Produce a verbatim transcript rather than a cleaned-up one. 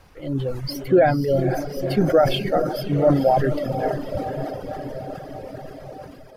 engines, two ambulances, two brush trucks, and one water tender.